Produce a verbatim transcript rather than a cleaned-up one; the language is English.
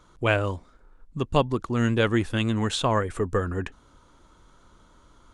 Well, the public learned everything and were sorry for Bernard.